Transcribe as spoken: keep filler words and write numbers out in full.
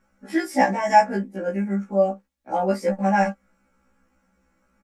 之前大家可以觉得就是说，呃，我喜欢他。